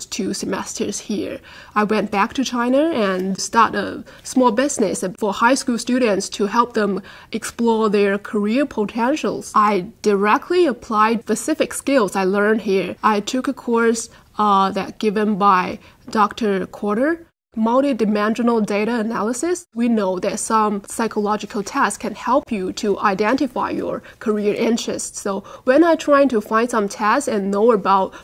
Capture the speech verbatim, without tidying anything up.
two semesters here. I went back to China and started a small business for high school students to help them explore their career potentials. I directly applied specific skills I learned here. I took a course uh, that given by Doctor Quarter, multidimensional data analysis. We know that some psychological tests can help you to identify your career interests. So when I try to find some tests and know about